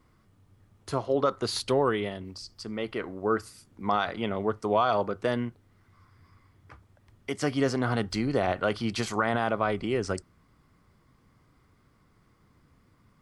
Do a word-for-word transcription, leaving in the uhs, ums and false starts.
to hold up the story and to make it worth my, you know, worth the while. But then it's like he doesn't know how to do that. Like he just ran out of ideas. Like